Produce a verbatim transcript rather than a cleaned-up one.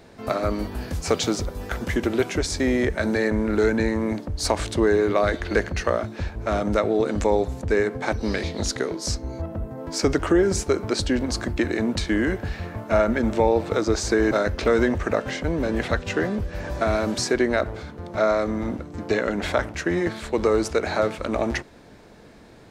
Um, such as computer literacy and then learning software like Lectra um, that will involve their pattern making skills. So the careers that the students could get into um, involve, as I said, uh, clothing production, manufacturing, um, setting up um, their own factory for those that have an entrepreneur.